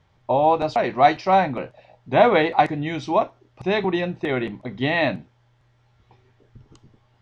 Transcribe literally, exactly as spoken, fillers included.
Oh, that's right, right triangle. That way I can use what? Pythagorean theorem again.